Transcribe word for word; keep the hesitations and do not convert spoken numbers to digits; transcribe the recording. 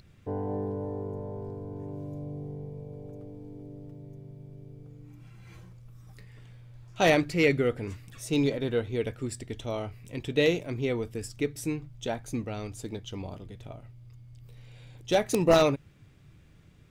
Hi, I'm Taya Gherkin, Senior Editor here at Acoustic Guitar, and today I'm here with this Gibson Jackson Browne signature model guitar. Jackson Browne